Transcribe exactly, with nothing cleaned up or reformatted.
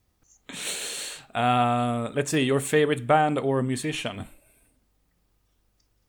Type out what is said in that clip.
Uh, let's see, your favorite band or musician?